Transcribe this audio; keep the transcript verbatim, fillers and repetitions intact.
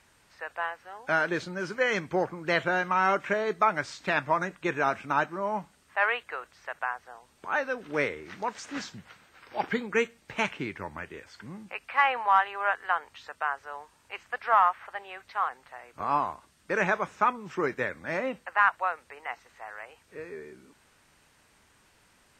Sir Basil? Uh, listen, there's a very important letter in my old tray. Bung a stamp on it. Get it out tonight, Raw. Very good, Sir Basil. By the way, what's this whopping great package on my desk? Hmm? It came while you were at lunch, Sir Basil. It's the draft for the new timetable. Ah, better have a thumb through it then, eh? That won't be necessary. Uh...